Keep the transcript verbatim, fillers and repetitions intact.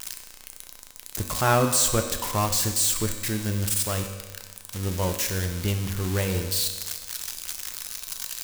The clouds swept across it swifter than the flight of the vulture and dimmed her rays.